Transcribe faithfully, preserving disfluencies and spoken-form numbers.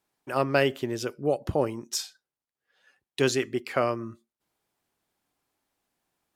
I'm making is, at what point does it become